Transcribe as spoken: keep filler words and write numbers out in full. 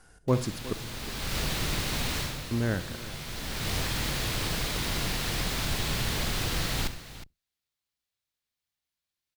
once it's America.